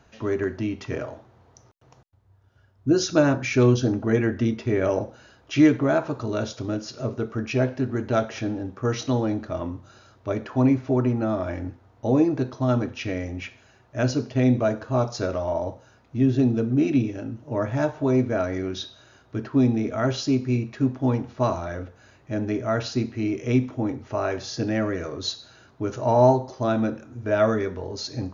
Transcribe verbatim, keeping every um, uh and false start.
greater detail. This map shows in greater detail geographical estimates of the projected reduction in personal income by twenty forty-nine owing to climate change as obtained by Kotz et al. Using the median or halfway values between the R C P two point five and the R C P eight point five scenarios, with all climate variables included.